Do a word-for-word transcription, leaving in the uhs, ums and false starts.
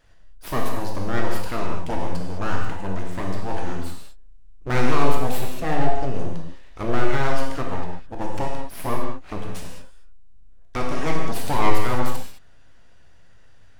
Such was the modest care given to the wife of one of my friend's workers. My house was for sale cleaned, and my house covered with a thick silk handkerchief. At the head of the stairs I was